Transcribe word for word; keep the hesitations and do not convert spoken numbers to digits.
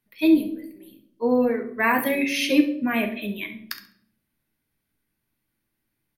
opinion with me, or rather shape my opinion.